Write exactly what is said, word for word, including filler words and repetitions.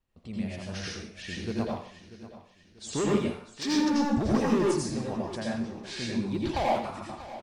地面上的水是一个道理。所以啊，蜘蛛不会被自己的网粘住，是用一套打法。